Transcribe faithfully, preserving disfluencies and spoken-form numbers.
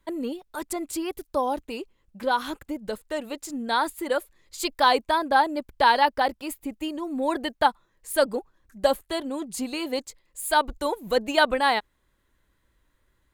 ਨੇ ਅਚਨਚੇਤ ਤੌਰ 'ਤੇ ਗ੍ਰਾਹਕ ਦੇ ਦਫ਼ਤਰ ਵਿੱਚ ਨਾ ਸਿਰਫ਼ ਸ਼ਿਕਾਇਤਾਂ ਦਾ ਨਿਪਟਾਰਾ ਕਰਕੇ ਸਥਿਤੀ ਨੂੰ ਮੋੜ ਦਿੱਤਾ, ਸਗੋਂ ਦਫ਼ਤਰ ਨੂੰ ਜ਼ਿਲ੍ਹੇ ਵਿੱਚ ਸਭ ਤੋਂ ਵਧੀਆ ਬਣਾਇਆ।